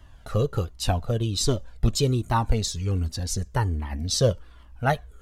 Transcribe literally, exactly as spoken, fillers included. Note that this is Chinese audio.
可可巧克力色，不建议搭配使用的则是淡蓝色。来，